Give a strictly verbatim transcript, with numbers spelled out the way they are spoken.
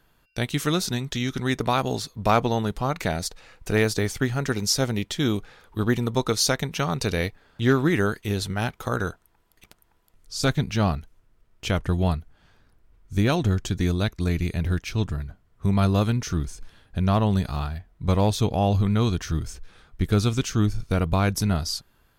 Thank you for listening to You Can Read the Bible's Bible-Only podcast. Today is day three hundred seventy-two. We're reading the book of Second John today. Your reader is Matt Carter. Second John, chapter one. The elder to the elect lady and her children, whom I love in truth, and not only I, but also all who know the truth, because of the truth that abides in us.